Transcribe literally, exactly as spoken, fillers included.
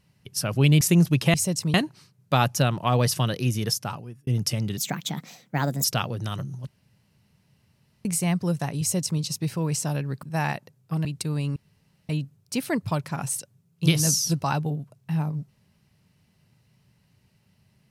So if we need things, we can. You said to me, but um, I always find it easier to start with an intended structure rather than start with none. And what example of that? You said to me just before we started that on be doing a different podcast in yes. the, the Bible. Um,